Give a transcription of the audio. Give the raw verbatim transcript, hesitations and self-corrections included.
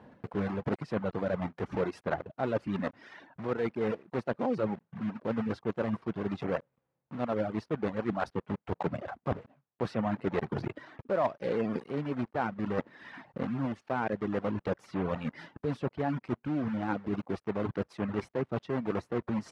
quello, perché sei andato veramente fuori strada. Alla fine vorrei che questa cosa, quando mi ascolterà in futuro, dice beh, non aveva visto bene, è rimasto tutto com'era, va bene, possiamo anche dire così, però è, è inevitabile eh, non fare delle valutazioni. Penso che anche tu ne abbia di queste valutazioni, le stai facendo, le stai pensando